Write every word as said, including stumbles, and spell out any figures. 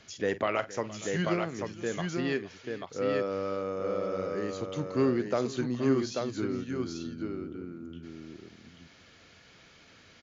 S'il n'avait pas l'accent du Marseillais, c'était Marseillais. Euh, et surtout que dans ce milieu aussi de